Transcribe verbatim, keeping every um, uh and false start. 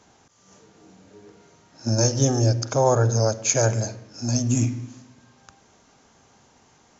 найди мне от кого родила чарли найди